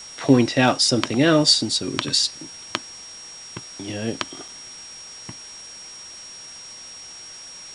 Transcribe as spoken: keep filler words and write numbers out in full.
point out something else, and so we'll just, you know,